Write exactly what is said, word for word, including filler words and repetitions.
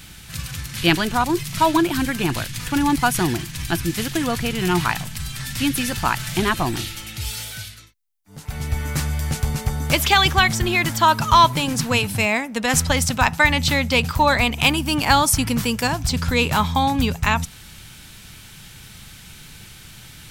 Gambling problem? Call one eight hundred gambler. twenty-one plus only. Must be physically located in Ohio. T and Cs apply. In-app only. It's Kelly Clarkson here to talk all things Wayfair, the best place to buy furniture, decor, and anything else you can think of to create a home you absolutely